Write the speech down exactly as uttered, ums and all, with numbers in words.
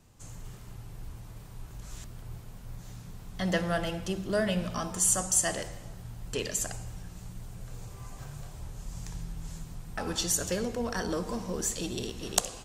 and then running deep learning on the subsetted dataset, which is available at localhost eighty-eight eighty-eight.